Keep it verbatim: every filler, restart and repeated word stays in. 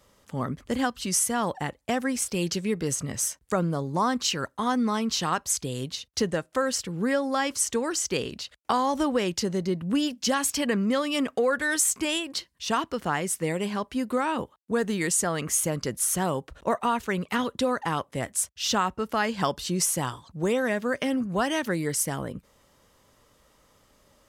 that helps you sell at every stage of your business. From the launch your online shop stage to the first real-life store stage, all the way to the did we just hit a million orders stage. Shopify's there to help you grow. Whether you're selling scented soap or offering outdoor outfits, Shopify helps you sell. Wherever and whatever you're selling.